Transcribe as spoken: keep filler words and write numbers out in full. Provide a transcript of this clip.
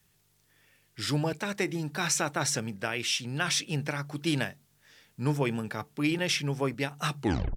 Jumătate din casa ta să-mi dai și n-aș intra cu tine. Nu voi mânca pâine și nu voi bea apă.